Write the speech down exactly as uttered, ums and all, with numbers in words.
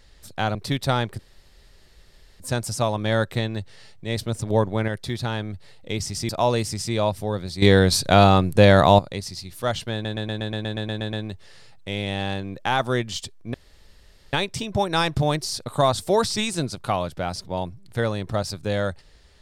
Adam, two-time Consensus All-American, Naismith Award winner, two-time A C C, all A C C, all four of his years. Um, they're all A C C freshmen, and averaged nineteen point nine points across four seasons of college basketball. Fairly impressive there.